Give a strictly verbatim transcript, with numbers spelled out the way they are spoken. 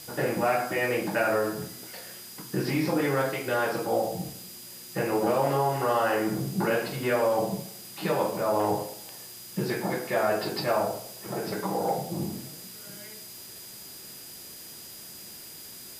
and black banding pattern is easily recognizable and the well-known rhyme, red to yellow, kill a fellow, is a quick guide to tell if it's a coral.